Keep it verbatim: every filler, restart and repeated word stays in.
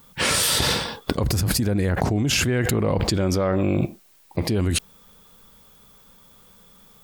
ob das auf die dann eher komisch wirkt oder ob die dann sagen, ob die dann wirklich